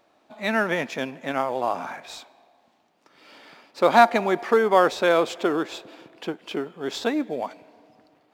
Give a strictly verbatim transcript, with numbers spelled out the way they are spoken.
intervention in our lives. So how can we prove ourselves to, to, to receive one?